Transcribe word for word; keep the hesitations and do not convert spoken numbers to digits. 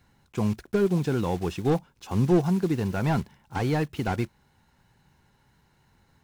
종 특별공제를 넣어보시고 전부 환급이 된다면 아이알피 납입